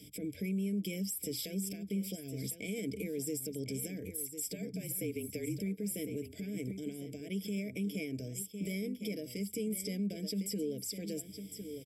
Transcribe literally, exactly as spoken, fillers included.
From premium gifts to show-stopping flowers and irresistible desserts, start by saving thirty-three percent with Prime on all body care and candles. Then get a fifteen-stem bunch of tulips for just